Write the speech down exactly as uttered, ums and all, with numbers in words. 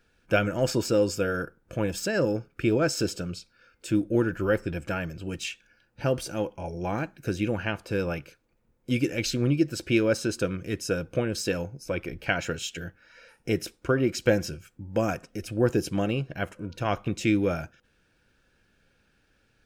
Diamond also sells their point of sale P O S systems to order directly to Diamonds, which helps out a lot because you don't have to like, you get actually, when you get this P O S system, it's a point of sale. It's like a cash register. It's pretty expensive, but it's worth its money. After talking to, uh,